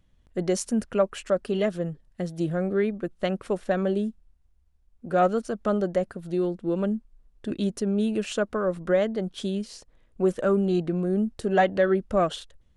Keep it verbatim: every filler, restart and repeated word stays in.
A distant clock struck eleven as the hungry but thankful family gathered upon the deck of the Old Woman to eat a meager supper of bread and cheese with only the moon to light their repast.